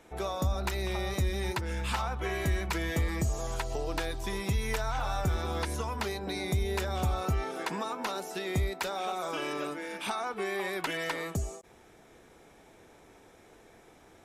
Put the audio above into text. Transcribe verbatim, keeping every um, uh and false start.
calling, habibi, hunetia, sominia, mamacita, habibi.